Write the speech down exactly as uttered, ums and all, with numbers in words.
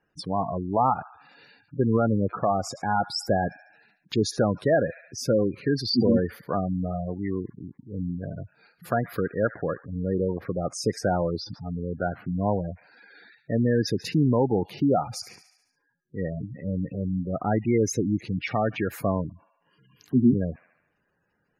a lot. I've been running across apps that just don't get it. So here's a story mm-hmm. from, uh, we were in uh, Frankfurt Airport and laid over for about six hours on the way back from Norway. And there's a T-Mobile kiosk. Yeah, and, and the idea is that you can charge your phone, mm-hmm. you know,